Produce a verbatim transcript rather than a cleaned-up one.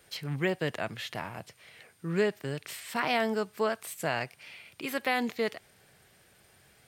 Ribbit am Start. Ribbit feiern Geburtstag. Diese Band wird